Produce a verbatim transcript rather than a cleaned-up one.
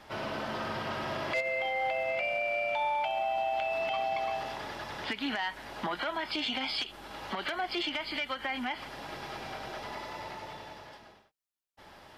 次は元町東、元町東でございます。